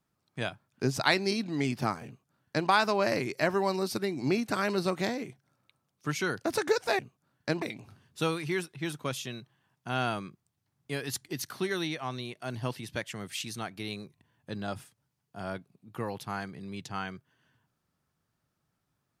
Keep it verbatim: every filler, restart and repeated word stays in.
Yeah. Is I need me time. And by the way, everyone listening, me time is okay. For sure. That's a good thing. And so here's here's a question. Um, you know, it's it's clearly on the unhealthy spectrum if she's not getting enough uh, girl time and me time.